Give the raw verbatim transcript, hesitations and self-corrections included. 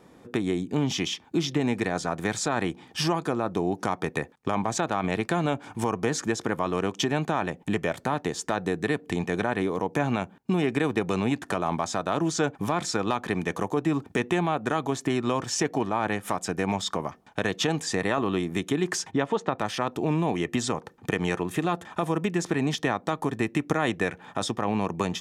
pe ei înșiși, își denegrează adversarii, joacă la două capete. La ambasada americană vorbesc despre valori occidentale, libertate, stat de drept, integrare europeană. Nu e greu de bănuit că la ambasada rusă varsă lacrimi de crocodil pe tema dragostei lor seculare față de Moscova. Recent, serialului Wikileaks i-a fost atașat un nou episod. Premierul Filat a vorbit despre niște atacuri de tip Raider asupra unor bănci